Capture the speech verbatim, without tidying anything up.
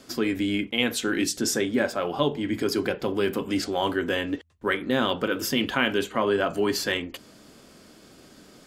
the answer is to say, yes, I will help you because you'll get to live at least longer than right now. But at the same time, there's probably that voice saying,